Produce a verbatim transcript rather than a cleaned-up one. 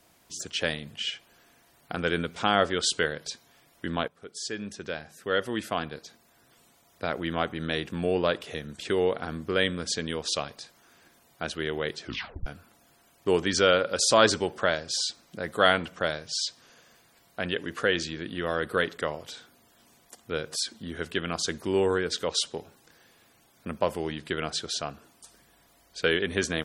to change, and that in the power of your Spirit we might put sin to death wherever we find it, that we might be made more like him, pure and blameless in your sight, as we await his return. Lord, these are, are sizable prayers, they're grand prayers, and yet we praise you that you are a great God, that you have given us a glorious gospel, and above all, you've given us your Son. So in his name,